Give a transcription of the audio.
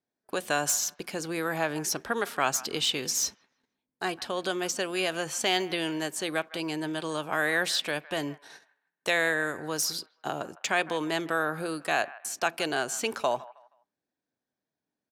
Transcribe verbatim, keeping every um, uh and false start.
with us because we were having some permafrost issues. I told him, I said, we have a sand dune that's erupting in the middle of our airstrip, and there was a tribal member who got stuck in a sinkhole.